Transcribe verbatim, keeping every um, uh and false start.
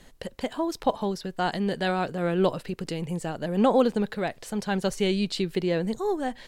pit, pit holes, potholes with that, in that there are there are a lot of people doing things out there, and not all of them are correct. Sometimes I'll see a YouTube video and think, oh, they're